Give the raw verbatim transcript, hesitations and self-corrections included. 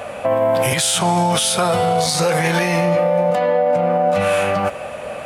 Ісуса завели